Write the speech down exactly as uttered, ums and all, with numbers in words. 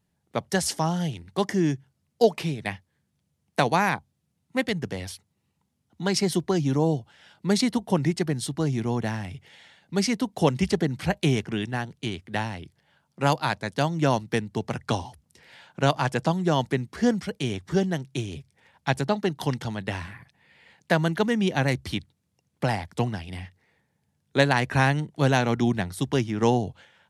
แบบ just fine ก็คือโอเคนะแต่ว่าไม่เป็น the best ไม่ใช่ซูเปอร์ฮีโร่ไม่ใช่ทุกคนที่จะเป็นซูเปอร์ฮีโร่ได้ไม่ใช่ทุกคนที่จะเป็นพระเอกหรือนางเอกได้เราอาจจะต้องยอมเป็นตัวประกอบเราอาจจะต้องยอมเป็นเพื่อนพระเอกเพื่อนนางเอกอาจจะต้องเป็นคนธรรมดาแต่มันก็ไม่มีอะไรผิดแปลกตรงไหนนะหลายๆครั้งเวลาเราดูหนังซูเปอร์ฮีโร่